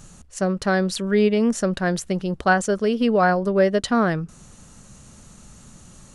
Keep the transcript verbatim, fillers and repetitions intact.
Sometimes reading, sometimes thinking placidly, he whiled away the time.